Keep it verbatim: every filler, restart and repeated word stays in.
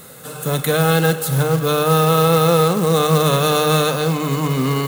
فكانت هباء